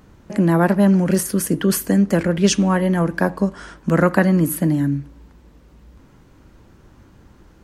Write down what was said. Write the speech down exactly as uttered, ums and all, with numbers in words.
nabarmen murriztu zituzten terrorismoaren aurkako borrokaren izenean.